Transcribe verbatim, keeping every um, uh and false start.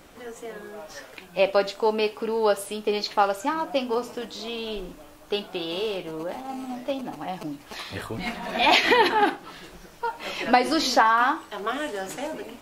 É, pode comer cru assim, tem gente que fala assim, ah, tem gosto de tempero. É, não tem não, é ruim. É ruim? É. Mas o chá... Amarga, sabe?